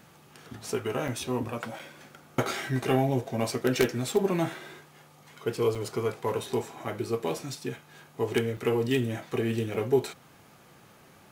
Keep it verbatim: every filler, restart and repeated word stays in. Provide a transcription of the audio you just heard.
Собираем все обратно. Так, микроволновка у нас окончательно собрана. Хотелось бы сказать пару слов о безопасности во время проведения, проведения работ.